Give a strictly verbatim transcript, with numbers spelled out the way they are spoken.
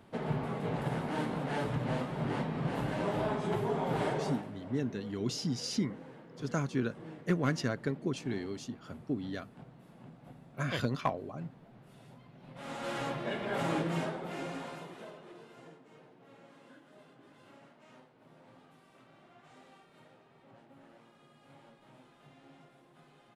游戏里面的游戏性，就是大家觉得，哎，玩起来跟过去的游戏很不一样，哎，很好玩。